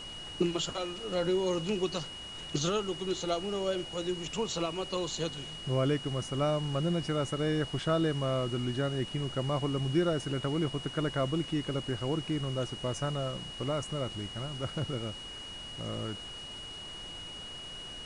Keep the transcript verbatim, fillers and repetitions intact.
مشال رادیو اوردونکو ته زړه لکم سلامونه وایم خو دې ټول سلامت او صحت وي وعلیکم السلام مننه چې را سره خوشاله ما ذل جان یقینو کما خو مدیر اصل ټولې خو ته کله کابل کې کله پیښور کې نو داسې پاسانه پلاس نه راتلی کنه دا